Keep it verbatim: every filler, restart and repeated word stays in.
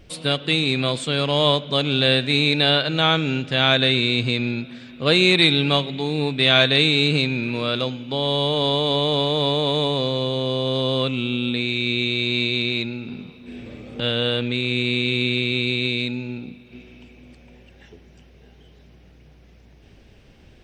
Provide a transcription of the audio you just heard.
مستقيم صراط الذين أنعمت عليهم غير المغضوب عليهم ولا الضالين آمين.